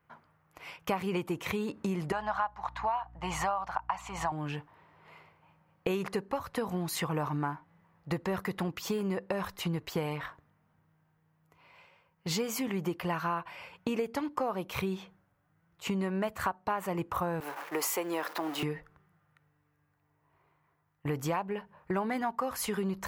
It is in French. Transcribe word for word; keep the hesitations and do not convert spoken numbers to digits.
Car il est écrit, « Il donnera pour toi des ordres à ses anges, et ils te porteront sur leurs mains, de peur que ton pied ne heurte une pierre. » Jésus lui déclara, « Il est encore écrit, « Tu ne mettras pas à l'épreuve le Seigneur ton Dieu. » Le diable l'emmène encore sur une